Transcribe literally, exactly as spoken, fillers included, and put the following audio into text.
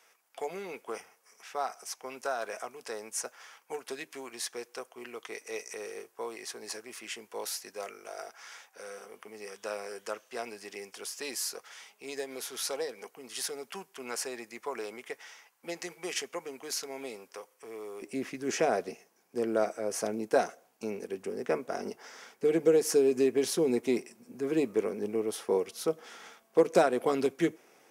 comunque fa scontare all'utenza molto di più rispetto a quello che è, eh, poi sono i sacrifici imposti dal, eh, come dire, da, dal piano di rientro stesso, idem su Salerno, quindi ci sono tutta una serie di polemiche, mentre invece proprio in questo momento eh, i fiduciari della uh, sanità in Regione Campania dovrebbero essere delle persone che dovrebbero nel loro sforzo portare quanto più